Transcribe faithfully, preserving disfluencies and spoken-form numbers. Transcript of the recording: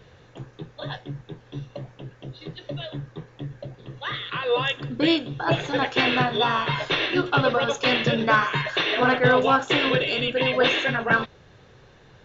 Big butts and I cannot lie. You other brothers can't deny. When a girl walks in with anybody wasting around.